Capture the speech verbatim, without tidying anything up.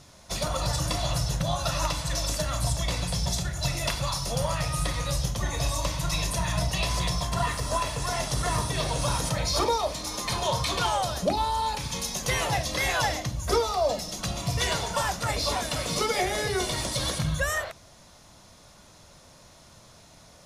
Come on! Come on! Come on! What? Feel it! Feel it! Come on! Feel the vibration! Let me hear you!